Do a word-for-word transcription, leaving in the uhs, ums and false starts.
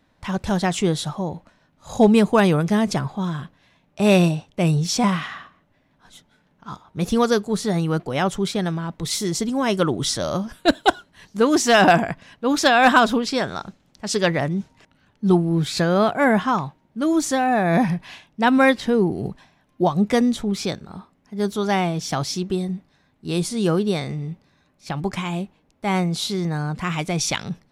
他要跳下去的时候，后面忽然有人跟他讲话，哎，等一下啊，没听过这个故事人以为鬼要出现了吗？不是，是另外一个鲁蛇loser loser 二号出现了，他是个人，鲁蛇二号 loser number two 王根出现了，他就坐在小溪边，也是有一点想不开，但是呢他还在想